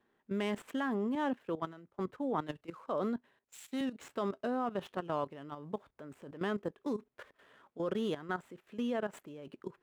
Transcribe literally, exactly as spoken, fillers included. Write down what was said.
Med slangar från en ponton ute i sjön sugs de översta lagren av bottensedimentet upp och renas i flera steg upp